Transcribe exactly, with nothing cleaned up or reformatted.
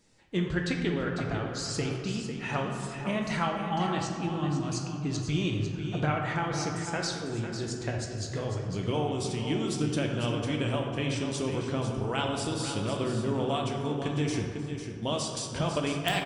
In particular about safety, health, and how honest Elon Musk is being about how successfully this test is going. The goal is to use the technology to help patients overcome paralysis and other neurological conditions. Musk's company